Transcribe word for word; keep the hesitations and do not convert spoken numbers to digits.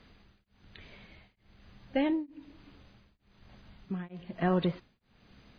Then my eldest